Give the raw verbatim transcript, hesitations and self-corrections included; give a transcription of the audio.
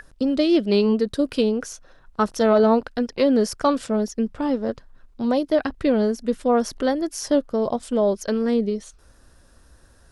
In the evening, the two kings, after a long and earnest conference in private, made their appearance before a splendid circle of lords and ladies.